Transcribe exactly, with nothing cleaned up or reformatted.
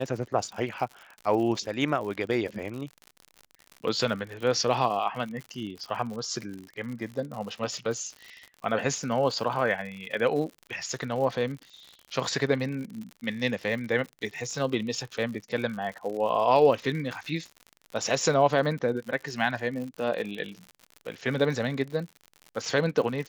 تطلع صحيحة أو سليمة أو إيجابية، فاهمني؟ بُص، أنا بالنسبة لي الصراحة أحمد مكي صراحة ممثل جميل جدًا، هو مش ممثل بس، أنا باحس إن هو الصراحة يعني أداؤه بيحسّسك إن هو فاهم، شخص كده من مننا فاهم، دايمًا بتحس إن هو بيلمسك فاهم، بيتكلّم معاك، هو آه، هو الفيلم خفيف بس تحس إن هو فاهم أنت مركّز معانا فاهم، أنت ال ال الفيلم ده من زمان جدًا، بس فاهم أنت أغنية